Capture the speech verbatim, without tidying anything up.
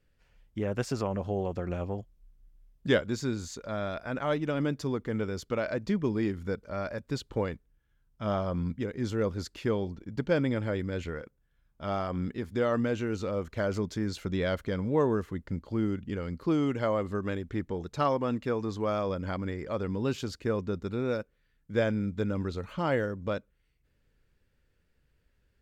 Yeah, this is on a whole other level. Yeah, this is, uh, and I, you know, I meant to look into this, but I, I do believe that uh, at this point, um, you know, Israel has killed, depending on how you measure it. Um, if there are measures of casualties for the Afghan war, where if we conclude, you know, include however many people the Taliban killed as well, and how many other militias killed, da, da, da, da, then the numbers are higher. But